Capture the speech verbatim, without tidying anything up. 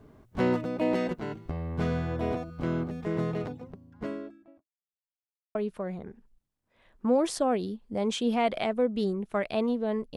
Sorry for him. More sorry than she had ever been for anyone